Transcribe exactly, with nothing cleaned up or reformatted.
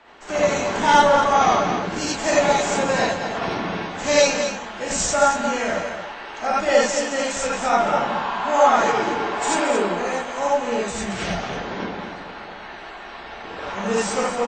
Fade Caravan, Detail Excellent. Katie is stunned here. Abyss takes the cover. One, two, and only a two count. And this